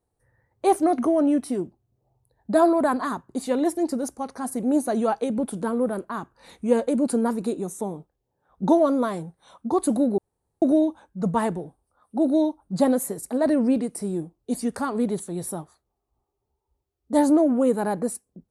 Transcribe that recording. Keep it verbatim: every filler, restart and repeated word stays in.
If not, go on YouTube. Download an app. If you're listening to this podcast, it means that you are able to download an app. You are able to navigate your phone. Go online. Go to Google. Google the Bible. Google Genesis and let it read it to you if you can't read it for yourself. There's no way that at this